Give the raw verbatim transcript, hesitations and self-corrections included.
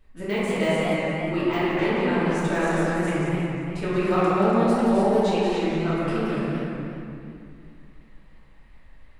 The next day, we added many others to our clothing, till we got almost all the chieftain of the kingdom.